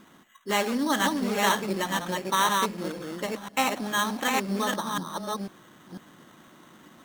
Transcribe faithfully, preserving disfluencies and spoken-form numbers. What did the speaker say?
La lingua naturale della maggior parte è un'altra lingua bassa.